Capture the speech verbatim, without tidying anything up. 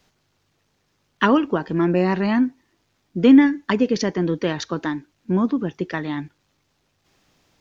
Aholkuak eman beharrean, dena haiek esaten dute askotan, modu bertikalean.